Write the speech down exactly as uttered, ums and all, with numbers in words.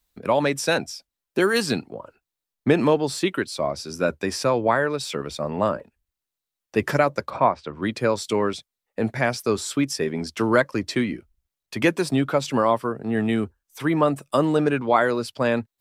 It all made sense. There isn't one. Mint Mobile's secret sauce is that they sell wireless service online. They cut out the cost of retail stores and pass those sweet savings directly to you. To get this new customer offer and your new three-month unlimited wireless plan,